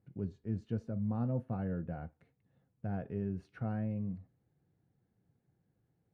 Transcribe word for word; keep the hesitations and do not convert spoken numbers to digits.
was is just a mono fire deck that is trying